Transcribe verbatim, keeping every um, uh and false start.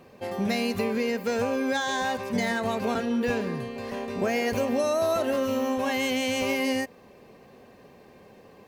May the river rise, now I wonder where the water went.